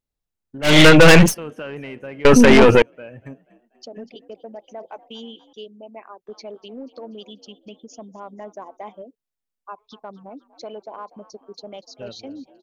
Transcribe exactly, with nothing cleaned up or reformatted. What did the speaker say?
London तो मैंने सोचा भी नहीं था कि वो सही हो सकता है। चलो ठीक है, तो मतलब अभी गेम में मैं आगे चल रही हूँ, तो मेरी जीतने की संभावना ज्यादा है, आपकी कम है। चलो, तो आप मुझसे पूछो नेक्स्ट चलो, क्वेश्चन।